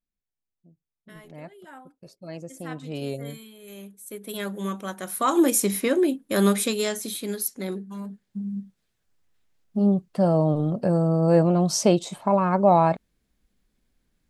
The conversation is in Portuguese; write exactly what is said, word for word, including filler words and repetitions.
Ai, que né? legal. Por questões Você assim sabe de. dizer se tem alguma plataforma esse filme? Eu não cheguei a assistir no cinema. Então, ah, eu não sei te falar agora.